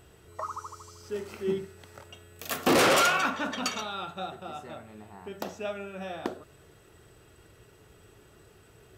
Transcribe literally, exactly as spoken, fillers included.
sixty. fifty-seven and a half. fifty-seven and a half.